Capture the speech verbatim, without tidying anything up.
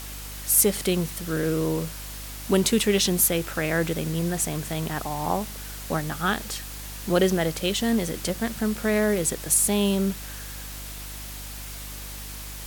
sifting through, when two traditions say prayer, do they mean the same thing at all or not? What is meditation? Is it different from prayer? Is it the same?